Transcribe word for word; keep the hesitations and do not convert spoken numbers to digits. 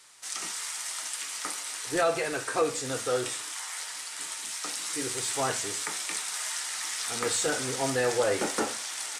We are getting a coating of those beautiful spices, and they're certainly on their way.